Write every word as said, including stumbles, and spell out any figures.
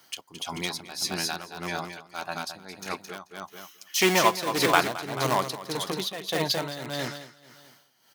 조금 정리해서 말씀을 나눠보면 어떨까라는 생각이 들었고요. 추이밍 업체들이 많아지는 건 어쨌든 소비자 입장에서는